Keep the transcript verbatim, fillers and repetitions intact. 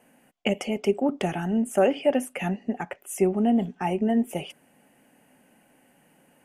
Er täte gut daran, solche riskanten Aktionen im eigenen Sech